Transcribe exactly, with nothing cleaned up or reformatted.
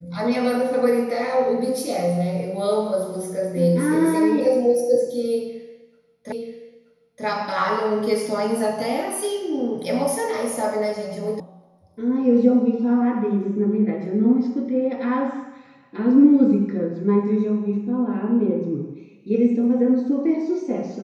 A minha banda favorita é o B T S, né, eu amo as músicas deles. Eles têm muitas Ai, músicas que trabalham questões até, assim, emocionais, sabe, né, gente? É muito ai, eu já ouvi falar deles, na verdade. Eu não escutei as, as músicas, mas eu já ouvi falar mesmo. E eles estão fazendo super sucesso.